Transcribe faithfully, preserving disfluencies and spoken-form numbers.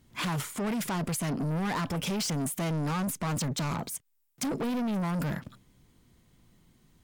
have forty-five percent more applications than non-sponsored jobs. Don't wait any longer.